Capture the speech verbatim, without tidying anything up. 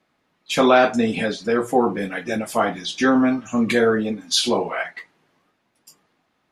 Chladni has therefore been identified as German, Hungarian and Slovak.